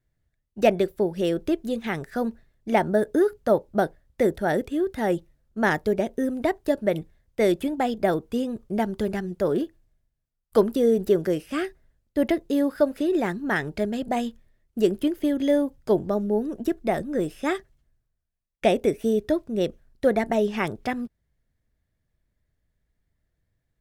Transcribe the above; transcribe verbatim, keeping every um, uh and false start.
Giành được phù hiệu tiếp viên hàng không là mơ ước tột bậc từ thuở thiếu thời mà tôi đã ươm đắp cho mình từ chuyến bay đầu tiên năm tôi năm tuổi. Cũng như nhiều người khác, tôi rất yêu không khí lãng mạn trên máy bay, những chuyến phiêu lưu cùng mong muốn giúp đỡ người khác. Kể từ khi tốt nghiệp, tôi đã bay hàng trăm